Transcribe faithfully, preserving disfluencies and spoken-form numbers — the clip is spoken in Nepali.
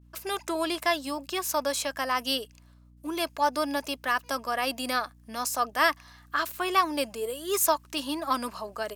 आफ्नो टोलीका योग्य सदस्यका लागि उनले पदोन्नति प्राप्त गराइदिन नसक्दा आफैलाई उनले धेरै शक्तिहीन अनुभव गरे।